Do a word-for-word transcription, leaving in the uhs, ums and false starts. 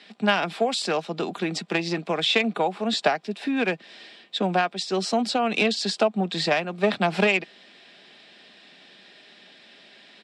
Na een voorstel van de Oekraïense president Poroshenko voor een staakt het vuren. Zo'n wapenstilstand zou een eerste stap moeten zijn op weg naar vrede.